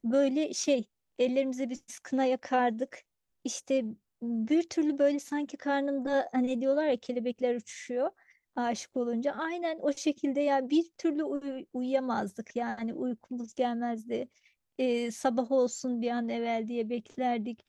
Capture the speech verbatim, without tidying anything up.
Böyle şey, ellerimize biz kına yakardık. İşte bir türlü böyle sanki karnımda, hani diyorlar ya kelebekler uçuşuyor aşık olunca. Aynen o şekilde ya, bir türlü uy- uyuyamazdık. Yani uykumuz gelmezdi. Ee, sabah olsun bir an evvel diye beklerdik.